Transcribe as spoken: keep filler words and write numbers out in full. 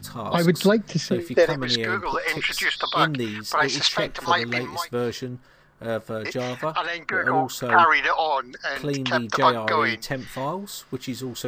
tasks. I would like to say so that it was Google that introduced the bug, in these, but I suspect it might be the latest version of uh, Java. And then Google also carried it on and clean kept the, the J R E temp files, which is also